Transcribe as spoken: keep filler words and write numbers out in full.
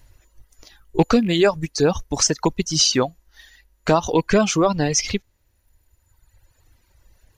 Aucun meilleur buteur pour cette compétition, car aucun joueur n'a inscrit